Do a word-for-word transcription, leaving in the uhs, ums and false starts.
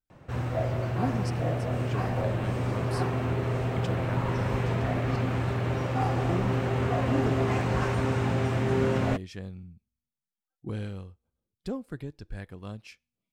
Why are these cats always trying to eat the ropes? Which are not. Well, don't forget to pack a lunch.